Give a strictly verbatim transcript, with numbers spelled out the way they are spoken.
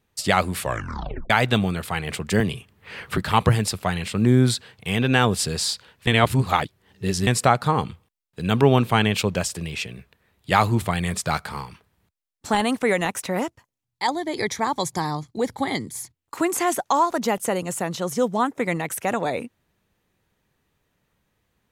Yahoo Finance. Guide them on their financial journey. For comprehensive financial news and analysis, visit finance dot com, the number one financial destination, yahoo finance dot com. Planning for your next trip? Elevate your travel style with Quince. Quince has all the jet-setting essentials you'll want for your next getaway,